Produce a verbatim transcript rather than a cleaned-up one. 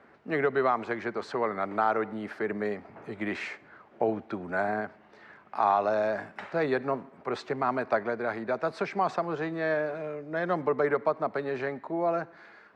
Někdo by vám řekl, že to jsou ale nadnárodní firmy, i když ó dva ne, ale to je jedno, prostě máme takhle drahý data, což má samozřejmě nejenom blbej dopad na peněženku, ale